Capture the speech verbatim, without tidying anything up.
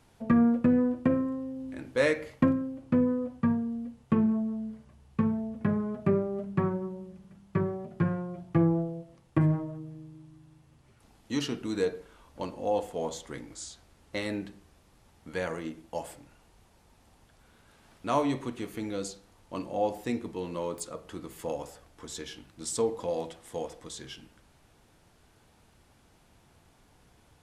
and back. You should do that on all four strings and very often. Now you put your fingers on all thinkable notes up to the fourth position, the so-called fourth position.